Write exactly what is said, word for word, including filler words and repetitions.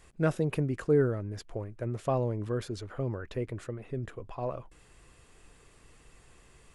Nothing can be clearer on this point than the following verses of Homer taken from a hymn to Apollo.